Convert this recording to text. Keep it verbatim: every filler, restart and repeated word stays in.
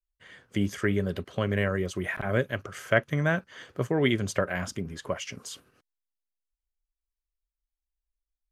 V three in the deployment area as we have it and perfecting that before we even start asking these questions.